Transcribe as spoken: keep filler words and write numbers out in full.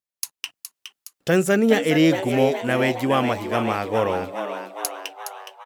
Tanzania ĩrĩ ngumo na wenji wa mahiga ma goro.